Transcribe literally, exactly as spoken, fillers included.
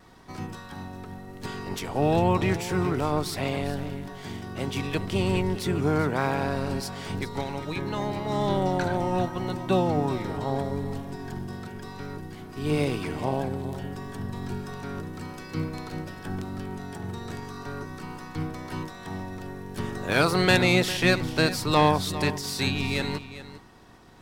And you hold your true love's hand, and you look into her eyes. You're gonna weep no more, open the door, you're home. Yeah, you're home. There's many a ship that's lost at sea, and